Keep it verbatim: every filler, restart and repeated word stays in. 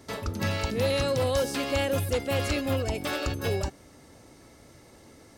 Eu hoje quero ser pé de moleque.